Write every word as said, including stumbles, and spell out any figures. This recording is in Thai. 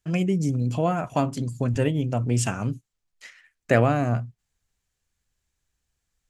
ไม่ได้ยิงเพราะว่าความจริงควรจะได้ยิงตอนปีสามแต่ว่า